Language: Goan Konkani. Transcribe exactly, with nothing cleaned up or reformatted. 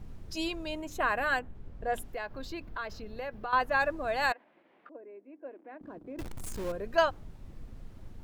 ची मिन शारांत रस्त्याकुशीक आशिल्ले बाजार म्हळ्यार खरेदी करप्यांखातीर स्वर्ग.